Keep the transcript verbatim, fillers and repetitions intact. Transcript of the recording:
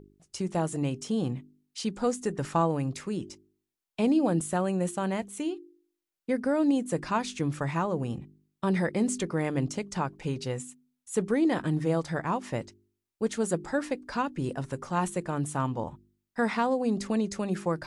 two thousand eighteen, she posted the following tweet. "Anyone selling this on Etsy? Your girl needs a costume for Halloween." On her Instagram and TikTok pages, Sabrina unveiled her outfit, which was a perfect copy of the classic ensemble. Her Halloween twenty twenty-four